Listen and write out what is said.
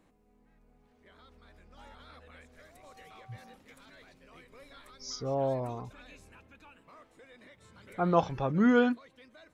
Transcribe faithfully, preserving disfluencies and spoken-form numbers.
So. Wir haben noch ein paar Mühlen.